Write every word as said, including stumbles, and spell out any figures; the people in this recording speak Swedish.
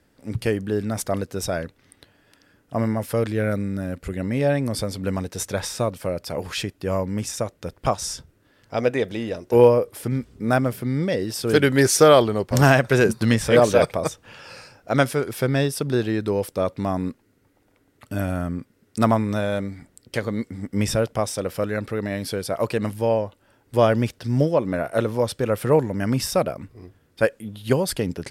Det kan ju bli nästan lite så här, ja, men man följer en programmering och sen så blir man lite stressad för att så här, oh shit, jag har missat ett pass. Ja, men det blir jag inte. Och för, nej, men för mig så... För du missar aldrig något pass. Nej, precis. Du missar ju aldrig ett pass. Ja, men för, för mig så blir det ju då ofta att man... Eh, när man eh, kanske missar ett pass eller följer en programmering så är det så här, okej, okay, men vad, vad är mitt mål med det? Eller vad spelar det för roll om jag missar den? Mm. Så här, jag ska inte